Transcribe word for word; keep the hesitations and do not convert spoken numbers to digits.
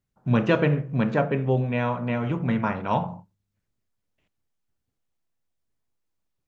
เหมือนจะเป็นเหมือนจะเป็นวงแนวแนวยุคใหม่ๆเนาะ